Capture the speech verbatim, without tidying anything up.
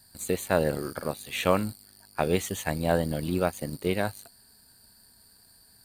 francesa del Rosellón a veces añaden olivas enteras